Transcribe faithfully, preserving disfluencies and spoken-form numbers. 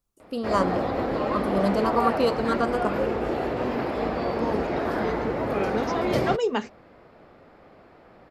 Finlandia. Aunque yo no entiendo cómo es que yo estoy matando acá. Pero no sabía, no me imagino.